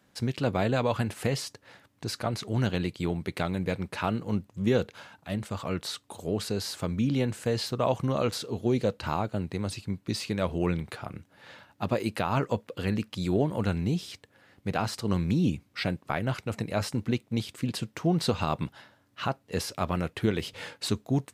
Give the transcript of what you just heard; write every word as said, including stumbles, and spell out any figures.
ist mittlerweile aber auch ein Fest, das ganz ohne Religion begangen werden kann und wird, einfach als großes Familienfest oder auch nur als ruhiger Tag, an dem man sich ein bisschen erholen kann. Aber egal ob Religion oder nicht, mit Astronomie scheint Weihnachten auf den ersten Blick nicht viel zu tun zu haben, hat es aber natürlich, so gut